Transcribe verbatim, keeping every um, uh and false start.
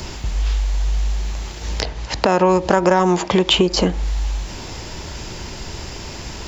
вторую программу включите